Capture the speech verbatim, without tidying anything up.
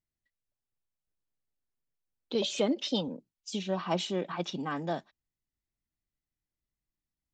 对，选品其实还是还挺难的。